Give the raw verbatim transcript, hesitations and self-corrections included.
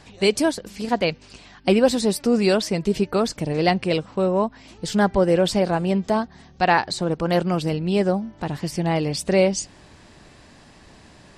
De hecho, fíjate, hay diversos estudios científicos que revelan que el juego es una poderosa herramienta para sobreponernos del miedo, para gestionar el estrés.